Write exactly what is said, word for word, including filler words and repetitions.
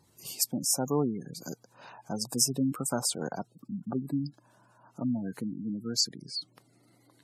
he spent several years at, as visiting professor at leading American universities.